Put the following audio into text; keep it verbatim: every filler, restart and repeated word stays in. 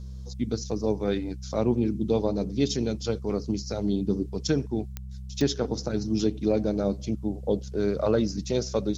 bezfazowej. Trwa również budowa nadwieszeń nad rzeką oraz miejscami do wypoczynku. Ścieżka powstaje wzdłuż rzeki Laga na odcinku od Alei Zwycięstwa do